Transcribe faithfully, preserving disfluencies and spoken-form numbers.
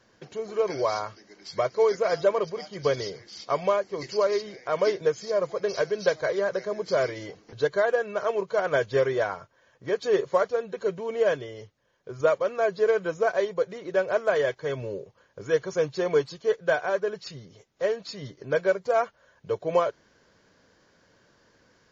tunzurarwa ba kawai za a jamar burki ba ne, amma kyautuwa ya yi a mai nasihar faɗin abin da ka iya haɗa kan mutane. Jakadan na Amurka a Najeriya ya ce fatan duka duniya ne zaben Najeriya da za a yi baɗi idan Allah ya kai mu zai kasance mai cike da adalci, 'yanci, nagarta da kuma